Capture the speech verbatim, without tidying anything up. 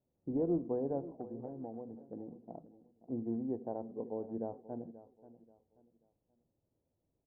یه روز باید از خوبی‌های مامان استفاده می‌کرد. اینجوری یه طرف به قاضی رفتنه.